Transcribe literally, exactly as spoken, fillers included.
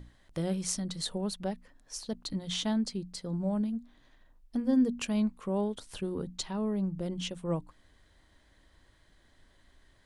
There he sent his horse back, slept in a shanty till morning, and then the train crawled through a towering bench of rock.